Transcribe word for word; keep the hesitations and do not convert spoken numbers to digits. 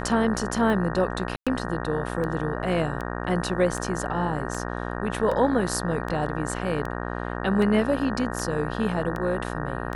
Time to time the doctor came to the door for a little air, and to rest his eyes, which were almost smoked out of his head, and whenever he did so he had a word for me.